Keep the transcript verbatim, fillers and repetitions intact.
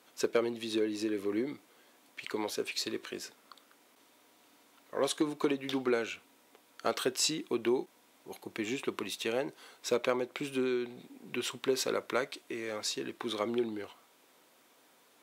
Ça permet de visualiser les volumes, puis commencer à fixer les prises. Alors lorsque vous collez du doublage, un trait de scie au dos, vous recoupez juste le polystyrène, ça va permettre plus de, de souplesse à la plaque et ainsi elle épousera mieux le mur.